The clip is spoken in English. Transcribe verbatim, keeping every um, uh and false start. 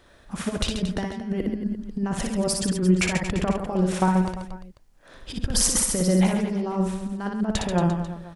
of what he had then written, nothing was to be retracted or qualified. He persisted in having love none but her,